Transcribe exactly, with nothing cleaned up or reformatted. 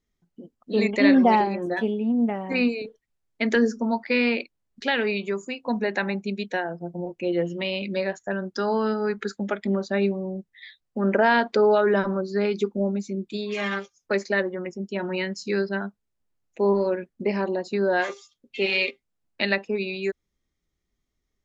Qué literal muy lindas, qué linda. lindas. Sí, entonces como que, claro, y yo fui completamente invitada, o sea, como que ellas me, me gastaron todo y pues compartimos ahí un, un rato, hablamos de yo cómo me sentía, pues claro, yo me sentía muy ansiosa por dejar la ciudad que, en la que he vivido